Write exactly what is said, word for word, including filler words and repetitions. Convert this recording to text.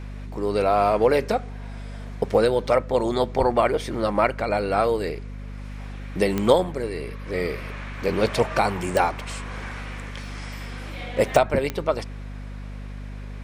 Cruz de la boleta, o puede votar por uno o por varios sin una marca al lado de, del nombre de, de, de nuestros candidatos. Está previsto para que